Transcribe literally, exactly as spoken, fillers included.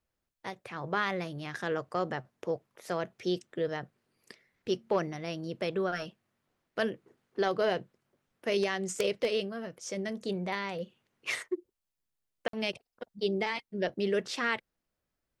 อ่า แถวบ้าน อะไรอย่างเงี้ยค่ะ แล้วก็แบบพกซอสพริก หรือแบบพริกป่น อะไรอย่างงี้ไปด้วย ก็ เราก็แบบพยายามเซฟตัวเองว่าแบบฉันต้องกินได้ ทำไงก็กินได้ แบบมีรสชาติ